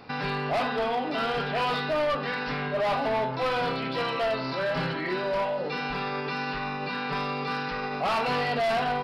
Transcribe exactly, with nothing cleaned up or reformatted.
I'm gonna tell a story that I hope will teach a lesson to you all. I lay down